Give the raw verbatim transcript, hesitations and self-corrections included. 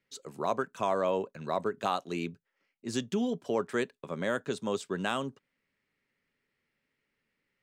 of Robert Caro and Robert Gottlieb is a dual portrait of America's most renowned